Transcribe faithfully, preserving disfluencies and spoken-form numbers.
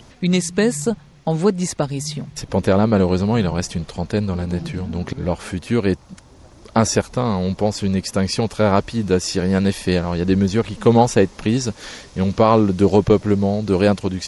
une espèce en voie de disparition. Ces panthères-là, malheureusement, il en reste une trentaine dans la nature. Donc leur futur est incertain. On pense à une extinction très rapide si rien n'est fait. Alors il y a des mesures qui commencent à être prises et on parle de repeuplement, de réintroduction.